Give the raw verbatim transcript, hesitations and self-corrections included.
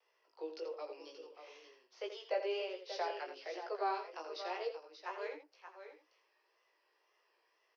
kulturu a umění. Sedí tady Šárka Michalíková. Ahoj, Šáry. Ahoj. Ahoj.